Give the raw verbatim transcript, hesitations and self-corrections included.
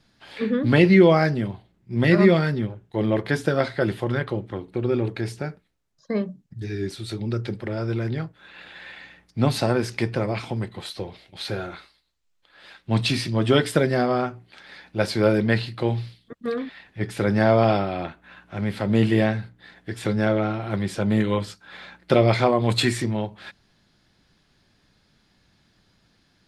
Ujú. Medio año, medio Ah, año con la Orquesta de Baja California como productor de la orquesta sí. de su segunda temporada del año. No sabes qué trabajo me costó. O sea, muchísimo. Yo extrañaba la Ciudad de México, Ujú. extrañaba a, a mi familia, extrañaba a mis amigos, trabajaba muchísimo.